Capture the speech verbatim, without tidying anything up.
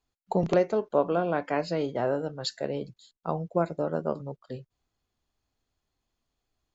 Completa el poble la casa aïllada de Mascarell, a un quart d'hora del nucli.